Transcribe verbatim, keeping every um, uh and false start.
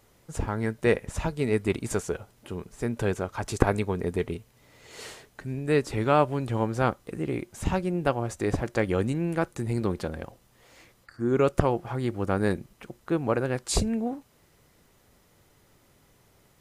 사 학년 때 사귄 애들이 있었어요. 좀 센터에서 같이 다니고 온 애들이. 근데 제가 본 경험상 애들이 사귄다고 했을 때 살짝 연인 같은 행동 있잖아요. 그렇다고 하기보다는 조금 뭐라 해야 되나 친구?